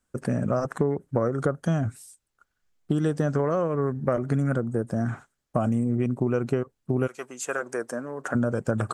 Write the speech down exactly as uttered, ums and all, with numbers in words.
करते हैं रात को, बॉईल करते हैं, पी लेते हैं थोड़ा और बालकनी में रख देते हैं। पानी विन कूलर के कूलर के पीछे रख देते हैं ना, वो ठंडा रहता है, ढक